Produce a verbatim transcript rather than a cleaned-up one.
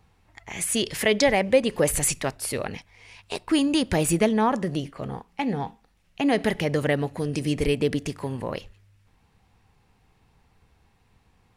si freggerebbe di questa situazione. E quindi i paesi del nord dicono: eh no, e noi perché dovremmo condividere i debiti con voi?